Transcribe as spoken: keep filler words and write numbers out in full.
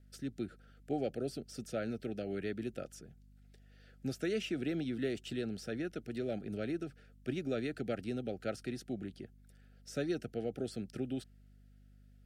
слепых по вопросам социально-трудовой реабилитации. В настоящее время являюсь членом Совета по делам инвалидов при главе Кабардино-Балкарской республики, Совета по вопросам трудоустройства